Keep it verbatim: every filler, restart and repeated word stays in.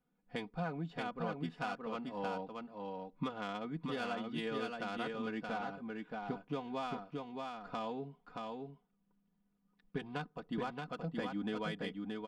แห่งภาควิชาประวัติศาสตร์ตะวันออกตะวันออกมหาวิทยาลัยเยลสหรัฐอเมริกายกย่องว่ายกย่องว่าเขาเขาเป็นนักปฏิวัติมาตั้งแต่อยู่ในวัยเด็กอยู่ใน